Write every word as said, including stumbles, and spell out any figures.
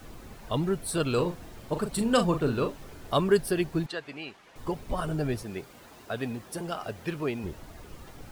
అమృత్సర్లో ఒక చిన్న హోటల్లో అమృత్సరీ కుల్చా తిని గొప్ప ఆనందం వేసింది. అది నిజంగా అదిరిపోయింది.